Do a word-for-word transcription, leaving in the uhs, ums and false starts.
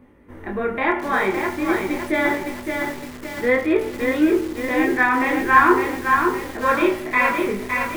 About a point. This picture, picture, there is wings turned round and round and round about its axis.